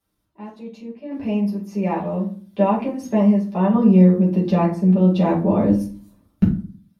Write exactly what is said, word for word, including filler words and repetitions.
After two campaigns with Seattle, Dawkins spent his final year with the Jacksonville Jaguars.